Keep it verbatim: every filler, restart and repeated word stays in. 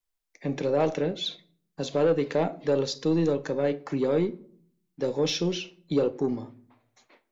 Entre d'altres, es va dedicar de l'estudi del cavall crioll, de gossos i el puma.